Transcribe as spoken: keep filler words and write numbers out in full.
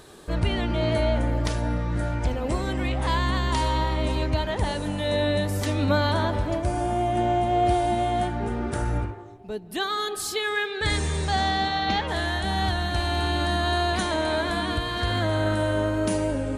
But don't you remember